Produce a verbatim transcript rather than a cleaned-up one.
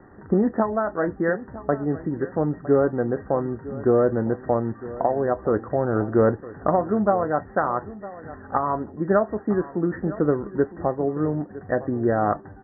Can you tell that right here? Like you can see this one's good, and then this one's good, and then this one all the way up to the corner is good. Oh, Goombella got shocked. Um, you can also see the solution to the this puzzle room at the uh,